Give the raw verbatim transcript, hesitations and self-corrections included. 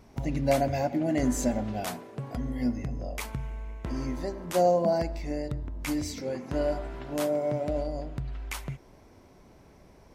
Thinking that I'm happy when inside I'm not. I'm really alone. Even though I could destroy the world.